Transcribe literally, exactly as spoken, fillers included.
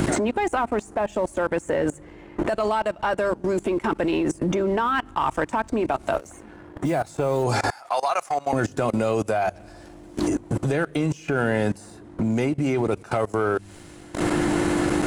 And you guys offer special services that a lot of other roofing companies do not offer. Talk to me about those. Yeah, so a lot of homeowners don't know that their insurance may be able to cover